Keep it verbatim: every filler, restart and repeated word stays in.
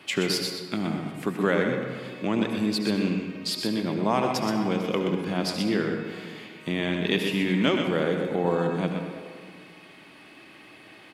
Trist, uh, for Greg, one that he's been spending a lot of time with over the past year. And if you know Greg or have